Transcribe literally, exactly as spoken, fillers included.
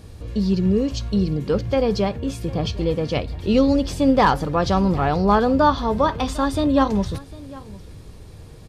iyirmi üç iyirmi dörd dərəcə isti təşkil edəcək. İyulun ikisində Azərbaycanın rayonlarında hava əsasən yağmursuz